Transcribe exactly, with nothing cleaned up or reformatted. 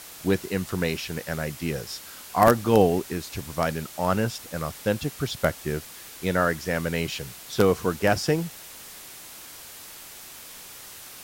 with information and ideas. Our goal is to provide an honest and authentic perspective in our examination. So if we're guessing,